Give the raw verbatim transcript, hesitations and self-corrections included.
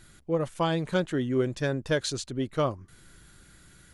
What a fine country you intend Texas to become.